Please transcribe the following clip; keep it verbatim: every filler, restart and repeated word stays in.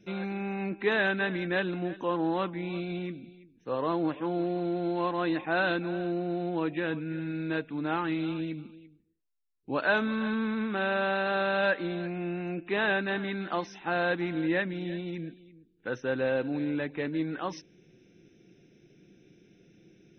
إن كان من المقربين فروح وريحان وجنة نعيم وأما إن كان من أصحاب اليمين فسلام لك من أصحاب